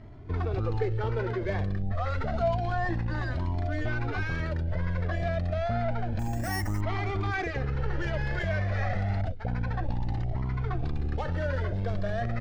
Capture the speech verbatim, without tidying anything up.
Son of a bitch, I'm gonna do that. I'm so wasted. Free at last. Free at last. Thank God Almighty. We are free at last. What's your name, scumbag?